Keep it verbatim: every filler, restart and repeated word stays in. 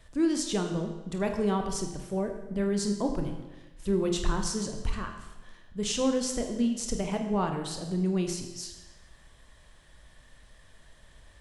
Through this jungle, directly opposite the fort, there is an opening, through which passes a path, the shortest that leads to the headwaters of the Nueces.